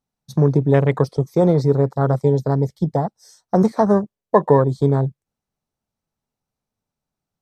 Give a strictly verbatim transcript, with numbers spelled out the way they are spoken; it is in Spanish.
Las múltiples reconstrucciones y restauraciones de la mezquita han dejado poco original.